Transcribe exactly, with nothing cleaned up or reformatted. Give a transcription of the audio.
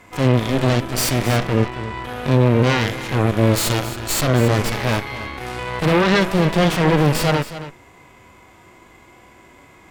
things you'd like to see happen in your life over these uh, summer months ahead. And I want to have the intention of living some